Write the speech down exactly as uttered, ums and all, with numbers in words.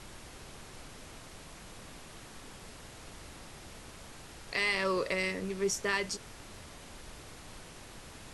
É, o- é universidade